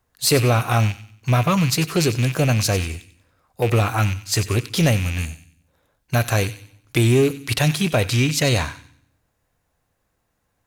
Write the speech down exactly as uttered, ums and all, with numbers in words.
जेब्ला आं माबा मोनसे फोजोबनो गोनां जायो अब्ला आं जोबोद गिनाय मोनो नाथाय बेयो बिथांखि बायदियै जाया